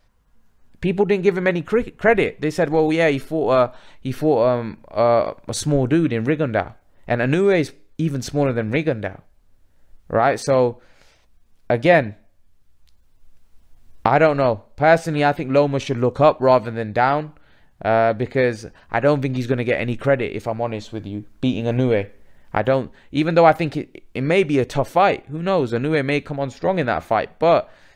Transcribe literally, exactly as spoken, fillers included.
people didn't give him any credit. They said, well, yeah, he fought uh, he fought um uh, a small dude in Rigondeaux, and Inoue is even smaller than Rigondeaux, right? So again, I don't know. Personally, I think Loma should look up rather than down, uh, because I don't think he's going to get any credit, if I'm honest with you, beating Inoue. I don't, even though I think it, it may be a tough fight. Who knows? Inoue may come on strong in that fight, but